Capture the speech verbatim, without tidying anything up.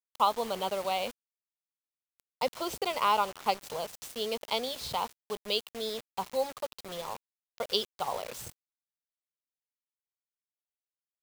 problem another way. I posted an ad on Craigslist seeing if any chef would make me a home-cooked meal for eight dollars.